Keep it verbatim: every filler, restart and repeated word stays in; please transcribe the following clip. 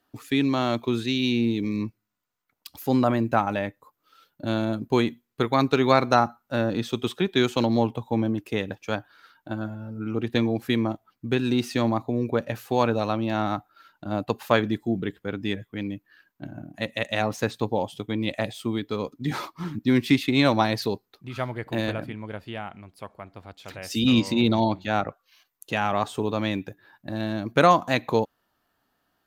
Un film così, mhmm, fondamentale, ecco. Ehm, poi per quanto riguarda, ehm, Il sottoscritto io sono molto come Michele, cioè, ehm, lo ritengo un film bellissimo, ma comunque è fuori dalla mia, ehm, top five di Kubrick per dire, quindi, ehm, è è è al sesto posto, quindi è subito di u di un cicinino, ma è sotto. Diciamo che comunque la Ehm filmografia non so quanto faccia Sì, sì, no, testo chiaro, chiaro, assolutamente. Ehm, però ecco